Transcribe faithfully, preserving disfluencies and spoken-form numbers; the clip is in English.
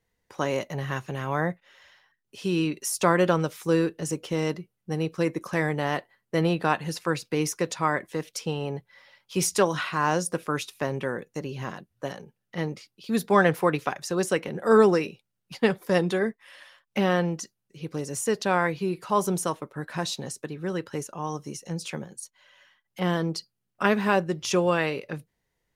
play it in a half an hour. He started on the flute as a kid. Then he played the clarinet. Then he got his first bass guitar at fifteen. He still has the first Fender that he had then. And he was born in forty-five. So it's like an early, you know, Fender. And he plays a sitar. He calls himself a percussionist, but he really plays all of these instruments. And I've had the joy of